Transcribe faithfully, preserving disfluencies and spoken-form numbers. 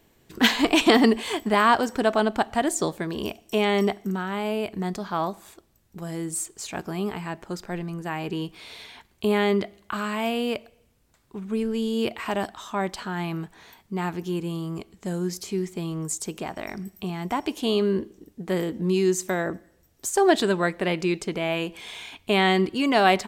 And that was put up on a pedestal for me. And my mental health was struggling. I had postpartum anxiety, and I really had a hard time navigating those two things together. And that became the muse for so much of the work that I do today. And, you know, I, t-